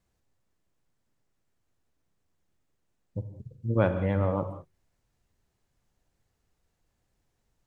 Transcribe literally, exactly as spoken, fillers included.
แบบเนี้ยแบบว่า